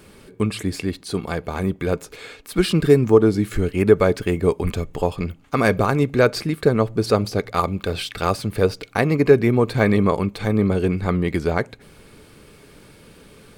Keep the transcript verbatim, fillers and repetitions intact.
und schließlich zum Albani-Blatt. Zwischendrin wurde sie für Redebeiträge unterbrochen. Am Albani-Blatt lief dann noch bis Samstagabend das Straßenfest. Einige der Demo-Teilnehmer und Teilnehmerinnen haben mir gesagt,